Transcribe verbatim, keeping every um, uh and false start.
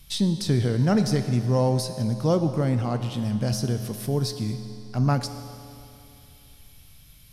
In addition to her non-executive roles and the Global Green Hydrogen Ambassador for Fortescue, amongst